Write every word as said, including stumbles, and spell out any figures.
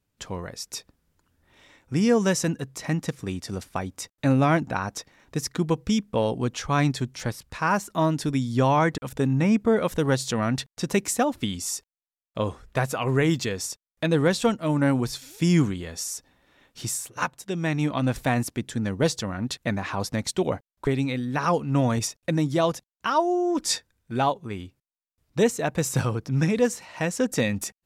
tourist. Leo listened attentively to the fight and learned that this group of people were trying to trespass onto the yard of the neighbor of the restaurant to take selfies. Oh, that's outrageous. And the restaurant owner was furious. He slapped the menu on the fence between the restaurant and the house next door, creating a loud noise, and then yelled, "Out!" loudly. This episode made us hesitant